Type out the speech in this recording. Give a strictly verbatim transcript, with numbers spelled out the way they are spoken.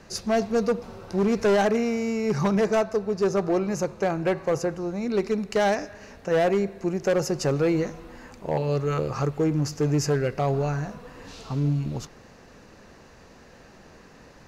इस मैच में तो पूरी तैयारी होने का तो कुछ ऐसा बोल नहीं सकते, हंड्रेड परसेंट तो नहीं, लेकिन क्या है तैयारी पूरी तरह से चल रही है और हर कोई मुस्तैदी से डटा हुआ है। हम उस